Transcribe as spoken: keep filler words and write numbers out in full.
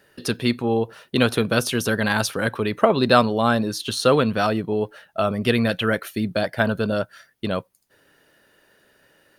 to people, you know, to investors that are gonna ask for equity probably down the line is just so invaluable, um, and getting that direct feedback kind of in a, you know